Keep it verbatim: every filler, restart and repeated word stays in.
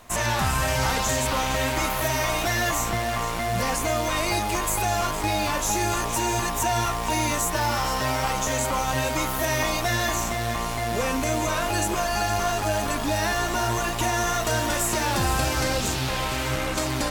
I just wanna be famous. There's no way you can stop me. I'd shoot to the top, be a star. I just wanna be famous. When the world is my love and the glamour will cover my scars.